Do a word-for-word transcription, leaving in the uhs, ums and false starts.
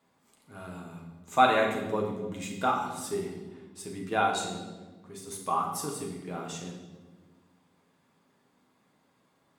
eh, fare anche un po' di pubblicità se, se vi piace questo spazio, se vi piace